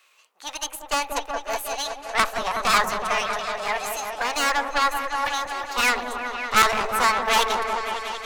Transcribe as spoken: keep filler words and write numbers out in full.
Given extensive publicity, roughly a thousand jury notices went out across the Northeastern counties. Father and son Greg and